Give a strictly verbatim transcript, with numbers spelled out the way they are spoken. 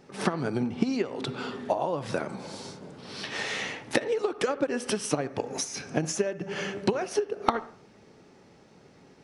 from him and healed all of them. Then he looked up at his disciples and said, "Blessed are